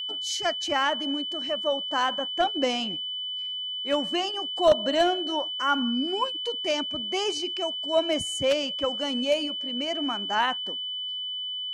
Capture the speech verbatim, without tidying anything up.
muito chateada e muito revoltada também. Eu venho cobrando há muito tempo, desde que eu comecei, que eu ganhei o primeiro mandato,